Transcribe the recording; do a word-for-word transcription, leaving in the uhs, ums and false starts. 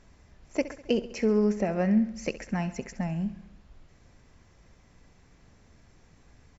six eight two seven six nine six nine